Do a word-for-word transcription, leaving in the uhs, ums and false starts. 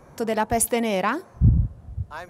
della peste nera?